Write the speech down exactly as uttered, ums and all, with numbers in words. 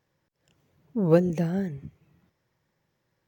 Well done.